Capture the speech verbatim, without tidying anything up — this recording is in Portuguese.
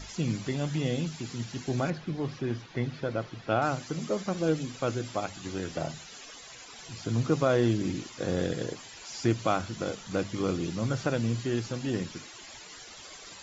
Sim, tem ambientes em que por mais que você tente se adaptar, você nunca vai fazer parte de verdade. Você nunca vai é, ser parte da, daquilo ali, não necessariamente esse ambiente.